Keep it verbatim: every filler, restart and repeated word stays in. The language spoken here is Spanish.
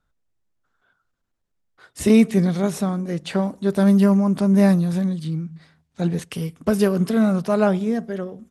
Sí, tienes razón. De hecho, yo también llevo un montón de años en el gym. Tal vez que, pues llevo entrenando toda la vida, pero